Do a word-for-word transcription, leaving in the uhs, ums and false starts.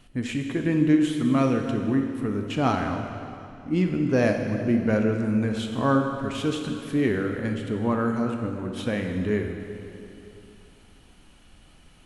If she could induce the mother to weep for the child, even that would be better than this hard, persistent fear as to what her husband would say and do.